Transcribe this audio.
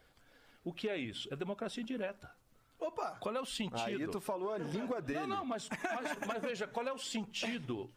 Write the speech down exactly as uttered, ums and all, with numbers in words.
O que é isso? É democracia direta. Opa! Qual é o sentido? Aí tu falou a língua dele. Não, não, mas, mas, mas veja, qual é o sentido